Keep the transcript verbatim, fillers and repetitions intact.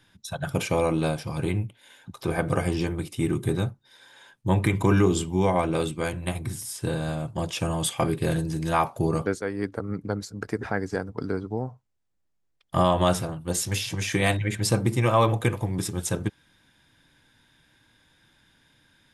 مثلا اخر شهر ولا شهرين كنت بحب اروح الجيم كتير وكده. ممكن كل اسبوع ولا اسبوعين نحجز آه، ماتش انا واصحابي كده ننزل نلعب ده كورة. زي ده ده مثبتين حاجز يعني كل أسبوع؟ اه مثلا، بس مش مش يعني مش مثبتينه قوي، ممكن نكون بس بنثبت.